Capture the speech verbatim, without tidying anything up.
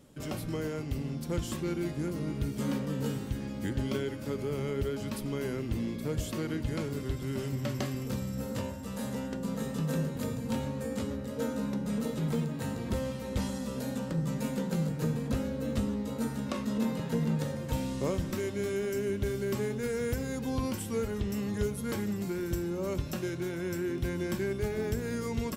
Acıtmayan taşları gördüm, güller kadar acıtmayan taşları gördüm. Ah lele lele lele bulutlarım gözlerimde, ah lele lele lele umut